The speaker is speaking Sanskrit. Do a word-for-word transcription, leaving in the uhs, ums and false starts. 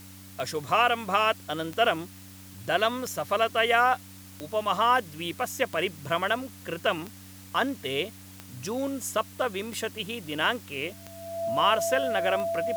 अशुभारम्भात् अनन्तरं दलं सफलतया उपमहाद्वीपस्य परिभ्रमणं कृतम् अन्ते जून् सप्तविंशतिः दिनाङ्के मार्सेल् नगरं प्रति